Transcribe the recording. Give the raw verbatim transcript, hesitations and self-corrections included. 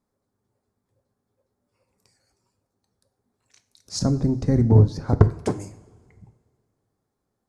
Something terrible is happening to me.